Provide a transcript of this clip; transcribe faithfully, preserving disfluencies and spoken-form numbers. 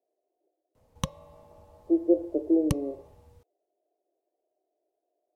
Супер, что ты умеешь.